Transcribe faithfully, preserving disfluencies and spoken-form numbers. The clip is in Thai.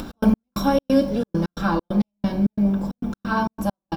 คนไม่ค่อยยืดหยุ่นนะคะแล้วในนั้นมันค่อนข้างจะ